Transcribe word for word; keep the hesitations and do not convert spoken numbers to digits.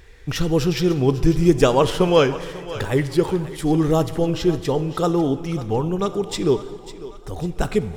ধ্বংসাবশেষের মধ্যে দিয়ে যাওয়ার সময় গাইড যখন চোল রাজবংশের জমকালো অতীত বর্ণনা করছিল, তখন তাকে